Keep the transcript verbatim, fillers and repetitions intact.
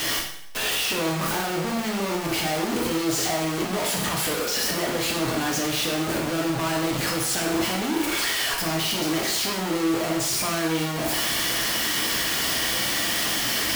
Sure. Um, Women in Law U K is a not-for-profit networking organisation run by a lady called Sarah Penny. Uh, she's an extremely inspiring